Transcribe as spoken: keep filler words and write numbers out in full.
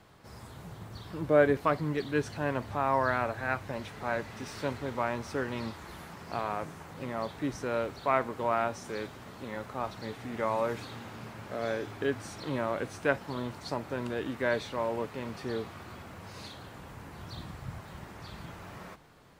But if I can get this kind of power out of half inch pipe just simply by inserting uh, you know, a piece of fiberglass that, you know, cost me a few dollars, uh, it's, you know, it's definitely something that you guys should all look into.